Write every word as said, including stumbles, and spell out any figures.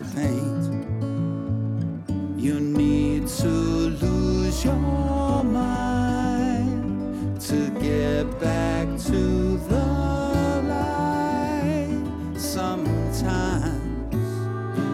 paint. You need to lose your mind to get back to the light. Sometimes